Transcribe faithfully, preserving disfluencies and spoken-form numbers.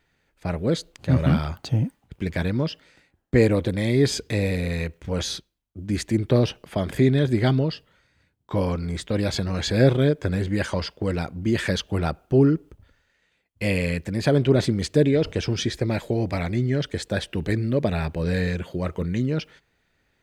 Far West, que uh-huh, ahora sí. explicaremos, pero tenéis eh, pues distintos fanzines, digamos, con historias en O S R, tenéis vieja escuela, vieja escuela Pulp, eh, tenéis Aventuras y Misterios, que es un sistema de juego para niños que está estupendo para poder jugar con niños.